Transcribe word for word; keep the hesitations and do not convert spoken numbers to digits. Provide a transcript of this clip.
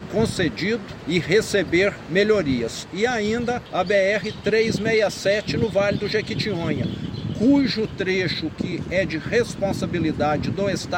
concedido e receber melhorias. E ainda a B R trezentos e sessenta e sete no Vale do Jequitinhonha, cujo trecho que é de responsabilidade do Estado